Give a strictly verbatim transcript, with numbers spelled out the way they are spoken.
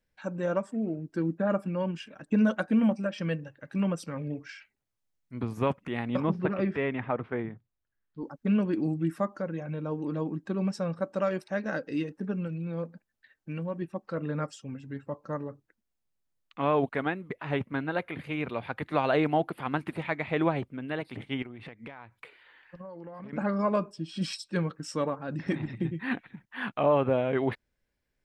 حد يعرفه وت- وتعرف ان هو مش اكنه اكنه ما طلعش منك، اكنه ما سمعهوش. بالظبط، يعني تاخد نصك برأيه في- التاني حرفيا. اكنه بي... وبيفكر، يعني لو لو قلت له مثلا خدت رأيه في حاجة يعتبر ان هو ان هو بيفكر لنفسه مش بيفكر لك. اه، وكمان ب- هيتمنى لك الخير لو حكيت له على اي موقف عملت فيه حاجة حلوة، هيتمنى لك الخير ويشجعك. اه، ولو عملت فاهم. حاجة غلط يش- يشتمك الصراحة دي دي اه، ده